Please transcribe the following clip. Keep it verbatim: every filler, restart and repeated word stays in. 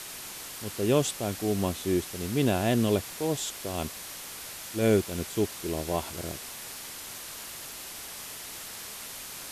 Mutta jostain kumman syystä, niin minä en ole koskaan löytänyt Suppilan vahveroita.